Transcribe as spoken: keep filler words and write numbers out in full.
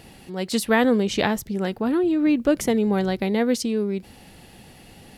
Like, just randomly, she asked me, like, why don't you read books anymore? Like, I never see you read.